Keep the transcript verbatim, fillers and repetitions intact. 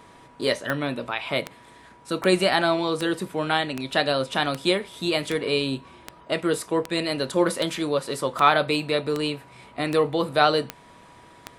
Yes, I remember that by head. So Crazy Animal zero two four nine, and you check out his channel here. He entered a Emperor Scorpion, and the tortoise entry was a Sulcata baby, I believe, and they were both valid.